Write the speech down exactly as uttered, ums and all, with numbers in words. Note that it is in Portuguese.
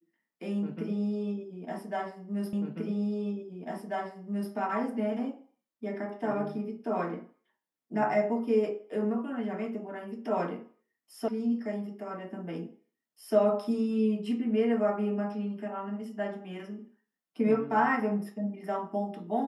Uhum. entre a cidade dos meus, entre a cidade dos meus pais, né, e a capital aqui, Uhum. Vitória. Na- é porque o meu planejamento é morar em Vitória, só clínica em Vitória também. Só que de primeira eu vou abrir uma clínica lá na minha cidade mesmo, que meu Uhum. pai vai me disponibilizar um ponto bom.